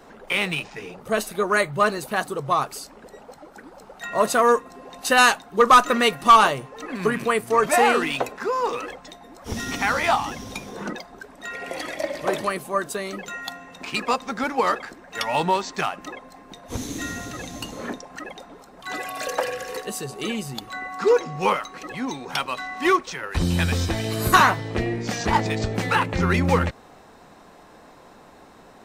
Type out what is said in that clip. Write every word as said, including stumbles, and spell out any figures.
anything. Press the correct button is passed through the box. Oh, chat, we're, chat, we're about to make pie. Hmm, three point one four. Very good. Carry on. three point one four. Keep up the good work. You're almost done. This is easy. Good work. You have a future in chemistry. Ha! Satisfactory work.